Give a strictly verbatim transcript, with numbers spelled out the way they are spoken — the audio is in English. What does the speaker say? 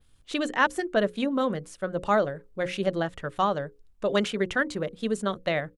She was absent but a few moments from the parlor where she had left her father, but when she returned to it he was not there.